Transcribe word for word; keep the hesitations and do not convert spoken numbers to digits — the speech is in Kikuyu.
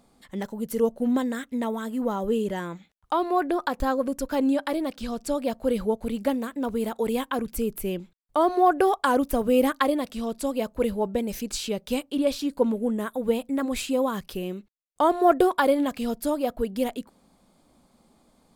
na kũgitĩrwo kumana na wagi wa wĩra. O mũndũ atagũthutũkanio arĩ na kĩhoto gĩa kũrĩhwo kũringana na wĩra ũrĩa arutĩte. O mũndũ aruta wĩra arĩ na kĩhoto gĩa kũrĩhwo benefits ciake iria cikũmũguna we na mũciĩ wake. O mũndũ arĩ na kĩhoto gĩa kũingĩra